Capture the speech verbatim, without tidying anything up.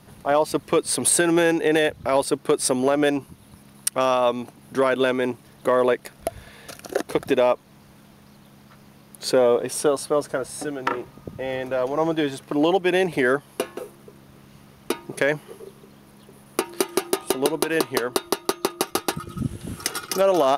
I also put some cinnamon in it. I also put some lemon, um, dried lemon, garlic, cooked it up. So it still smells kind of cinnamony. And uh, what I'm going to do is just put a little bit in here. Okay. Just a little bit in here. Not a lot.